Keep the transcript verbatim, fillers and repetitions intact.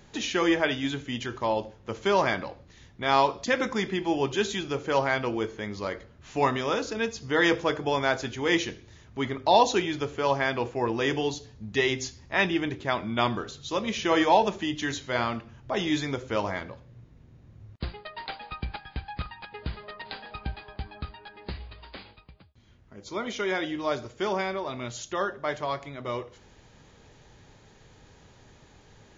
to show you how to use a feature called the fill handle. Now, typically people will just use the fill handle with things like formulas, and it's very applicable in that situation. We can also use the fill handle for labels, dates, and even to count numbers. So let me show you all the features found by using the fill handle. All right, so let me show you how to utilize the fill handle. I'm going to start by talking about